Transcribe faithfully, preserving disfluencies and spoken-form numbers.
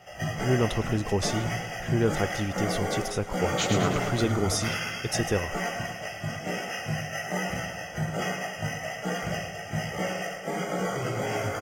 Plus l'entreprise grossit, plus l'attractivité de son titre s'accroît, plus elle grossit, et cetera.